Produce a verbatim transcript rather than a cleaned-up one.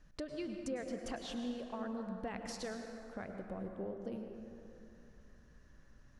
"Don't you dare to touch me, Arnold Baxter!" cried the boy boldly.